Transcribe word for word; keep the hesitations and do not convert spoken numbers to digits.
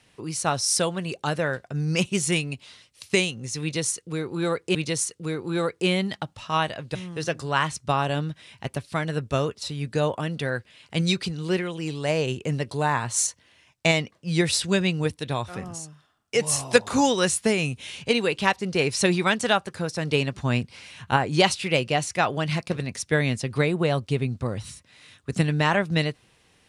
We saw so many other amazing things. We just we we were we just we we were in a pod of. Mm. There's a glass bottom at the front of the boat, so you go under and you can literally lay in the glass, and you're swimming with the dolphins. Oh. It's Whoa. the coolest thing. Anyway, Captain Dave, so he runs it off the coast on Dana Point. Uh, yesterday, guests got one heck of an experience, a gray whale giving birth. Within a matter of minutes,